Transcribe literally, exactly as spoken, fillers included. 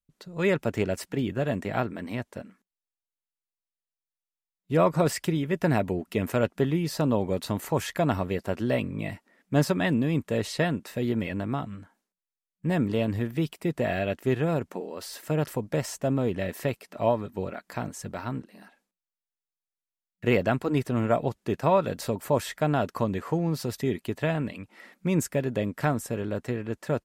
och hjälpa till att sprida den till allmänheten. Jag har skrivit den här boken för att belysa något som forskarna har vetat länge, men som ännu inte är känt för gemene man. Nämligen hur viktigt det är att vi rör på oss för att få bästa möjliga effekt av våra cancerbehandlingar. Redan på nittonhundraåttiotalet såg forskarna att konditions- och styrketräning minskade den cancerrelaterade trötthet